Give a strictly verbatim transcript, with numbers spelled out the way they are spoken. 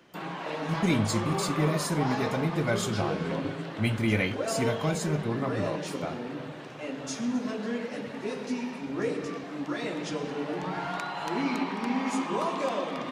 I principi si diressero immediatamente verso Dalmor, mentre i re si raccolsero attorno a Blogstad.